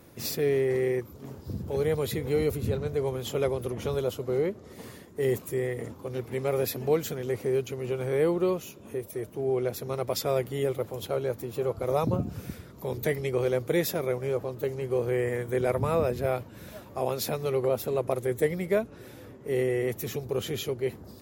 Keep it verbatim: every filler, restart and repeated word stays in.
Se, podríamos decir que hoy oficialmente comenzó la construcción de la S O P B, este, con el primer desembolso en el eje de ocho millones de euros. Este, estuvo la semana pasada aquí el responsable de Astilleros Cardama, con técnicos de la empresa, reunidos con técnicos de, de la Armada, ya avanzando en lo que va a ser la parte técnica. Eh, este es un proceso que es